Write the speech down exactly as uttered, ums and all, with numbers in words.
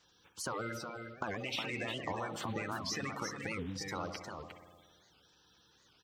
So, so initially then I went from being like silly quick things to like, to like